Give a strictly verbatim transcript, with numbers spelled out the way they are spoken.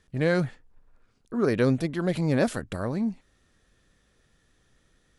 You know, I really don't think you're making an effort, darling.